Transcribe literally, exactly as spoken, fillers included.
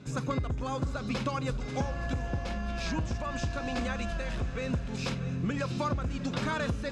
Quando aplaudes a vitória do outro, juntos vamos caminhar e ter rebentos. Melhor forma de educar é ser